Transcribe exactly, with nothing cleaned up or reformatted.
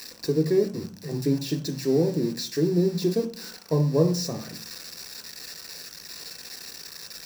to the curtain and ventured to draw the extreme edge of it on one side.